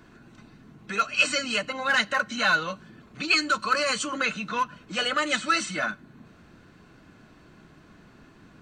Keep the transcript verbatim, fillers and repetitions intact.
Pero ese día tengo ganas de estar tirado viendo Corea del Sur, México y Alemania, Suecia.